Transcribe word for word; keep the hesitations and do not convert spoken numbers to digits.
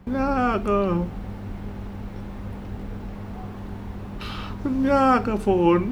ยากอะมันยากอะฝน